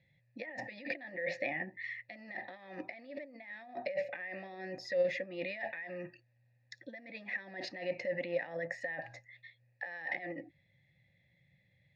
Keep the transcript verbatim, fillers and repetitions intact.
Yes, but you can understand. And um, and even now, if I'm on social media, I'm limiting how much negativity I'll accept, uh, and